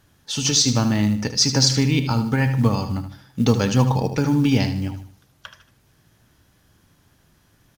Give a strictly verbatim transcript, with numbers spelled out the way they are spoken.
Successivamente si trasferì al Blackburn, dove giocò per un biennio.